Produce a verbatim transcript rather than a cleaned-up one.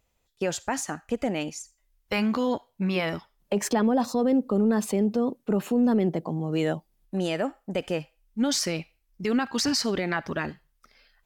¿Qué os pasa? ¿Qué tenéis? Tengo miedo, exclamó la joven con un acento profundamente conmovido. ¿Miedo? ¿De qué? No sé, de una cosa sobrenatural.